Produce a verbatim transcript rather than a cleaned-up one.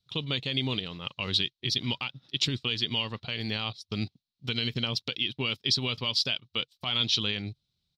club make any money on that, or is it is it more, truthfully is it more of a pain in the arse than than anything else? But it's worth it's a worthwhile step, but financially and